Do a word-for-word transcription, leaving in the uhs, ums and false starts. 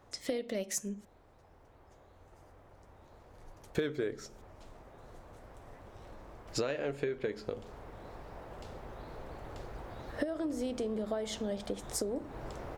Philplexen. Philplex. Sei ein Philplexer. Hören Sie den Geräuschen richtig zu?